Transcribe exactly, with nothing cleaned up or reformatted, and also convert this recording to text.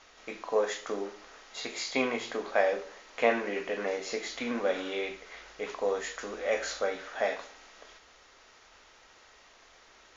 equals to sixteen is to five can be written as sixteen by eight equals to x by five.